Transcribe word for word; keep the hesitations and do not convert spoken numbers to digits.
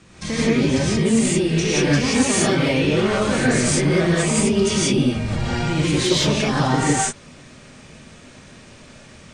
thirtieth new C T R Sunday, April first, at midnight C T. The official kickoff is